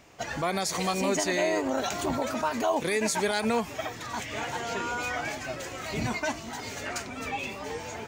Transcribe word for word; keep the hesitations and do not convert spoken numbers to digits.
Bana sa kumangod si Renz Virano.